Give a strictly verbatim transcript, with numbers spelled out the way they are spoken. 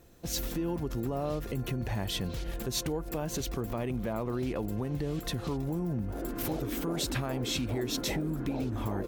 Filled with love and compassion, the Stork Bus is providing Valerie a window to her womb. For the first time, she hears two beating hearts.